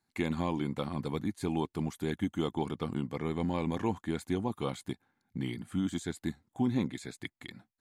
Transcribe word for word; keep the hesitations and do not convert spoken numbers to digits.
Ken hallinta antavat itseluottamusta ja kykyä kohdata ympäröivä maailma rohkeasti ja vakaasti, niin fyysisesti kuin henkisestikin.